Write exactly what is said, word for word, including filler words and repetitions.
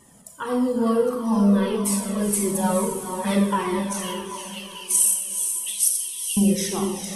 I will work all night until dawn and I am in a shop.